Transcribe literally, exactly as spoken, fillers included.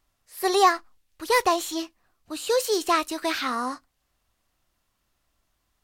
司令，不要担心，我休息一下就会好。